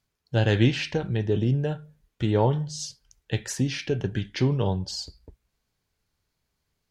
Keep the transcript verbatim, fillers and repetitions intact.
La revista Medalina «Piogns» exista da pitschun onns.